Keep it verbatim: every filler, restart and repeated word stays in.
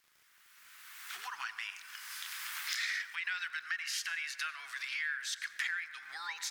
But what do I mean? Well, you know, there have been many studies done over the years comparing the world's